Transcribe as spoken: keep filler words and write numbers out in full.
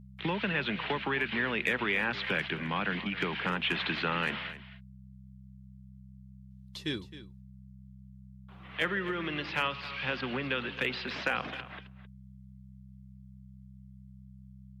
Logan has incorporated nearly every aspect of modern eco-conscious design. Two. Every room in this house has a window that faces south.